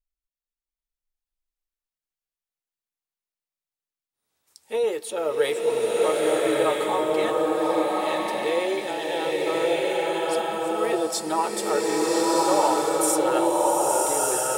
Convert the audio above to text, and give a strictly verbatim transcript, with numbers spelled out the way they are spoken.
Hey, it's uh, Ray from Rocky Review dot com again, and today I have uh, something for you that's not R V related at all. It's uh,